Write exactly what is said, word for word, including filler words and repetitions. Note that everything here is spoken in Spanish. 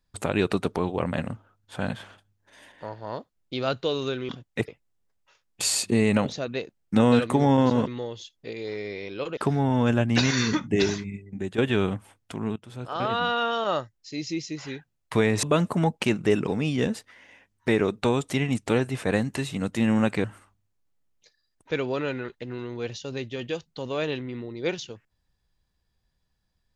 gustar y otro te puede jugar menos, ¿sabes? Ajá. Y va todo del mismo. Es- eh, O no, sea, de, no, de es los mismos como, mismos eh, lore. como el anime de, de JoJo. ¿Tú, tú sabes cuál es? Ah, sí, sí, sí, sí. Pues van como que de lomillas, pero todos tienen historias diferentes y no tienen una que ver. Pero bueno, en, el- en un universo de JoJo's todo es en el mismo universo.